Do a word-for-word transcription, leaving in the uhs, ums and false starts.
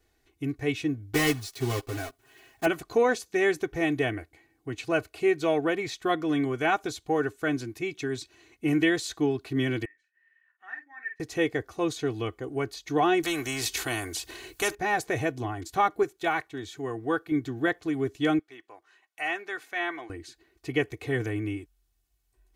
inpatient beds to open up. And of course, there's the pandemic, which left kids already struggling without the support of friends and teachers in their school communities. I wanted to take a closer look at what's driving these trends, get past the headlines, talk with doctors who are working directly with young people and their families to get the care they need.